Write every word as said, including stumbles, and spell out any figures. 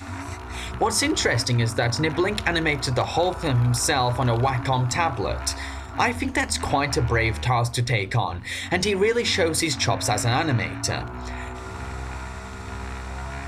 What's interesting is that Nibelink animated the whole film himself on a Wacom tablet. I think that's quite a brave task to take on, and he really shows his chops as an animator.